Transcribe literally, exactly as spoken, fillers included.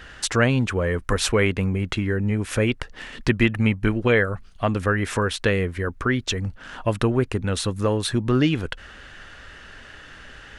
Strange way of persuading me to your new faith, to bid me beware, on the very first day of your preaching, of the wickedness of those who believe it.